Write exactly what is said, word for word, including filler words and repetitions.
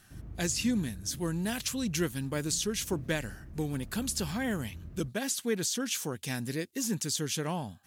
As humans, we're naturally driven by the search for better. But when it comes to hiring, the best way to search for a candidate isn't to search at all.